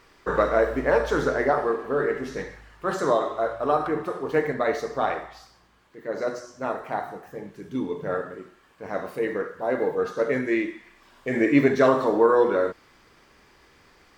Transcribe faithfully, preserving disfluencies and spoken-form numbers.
But I, the answers that I got were very interesting. First of all, a, a lot of people took, were taken by surprise, because that's not a Catholic thing to do, apparently, to have a favorite Bible verse. But in the in the evangelical world, uh,